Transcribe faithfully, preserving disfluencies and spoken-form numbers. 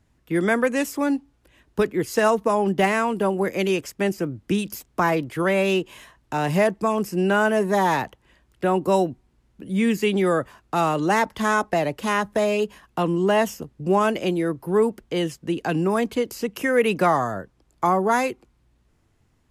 Do you remember this one? Put your cell phone down. Don't wear any expensive Beats by Dre uh, headphones. None of that. Don't go using your uh, laptop at a cafe unless one in your group is the anointed security guard. All right?